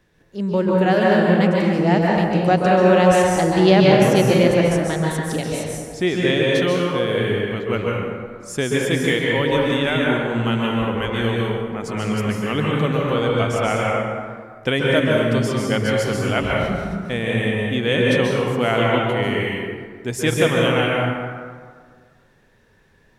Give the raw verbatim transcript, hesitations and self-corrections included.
Involucrado en alguna actividad veinticuatro horas al día, por siete días a la semana, si quieres. Sí, de hecho, eh, pues bueno, se dice que hoy en día un humano promedio más o menos tecnológico no puede pasar treinta minutos sin ver su celular. Eh, y de hecho fue algo que, de cierta manera,